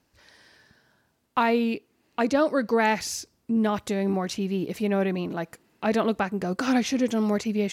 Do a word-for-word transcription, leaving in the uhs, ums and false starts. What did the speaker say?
I I don't regret not doing more T V, if you know what I mean. Like, I don't look back and go, God, I should have done more T V.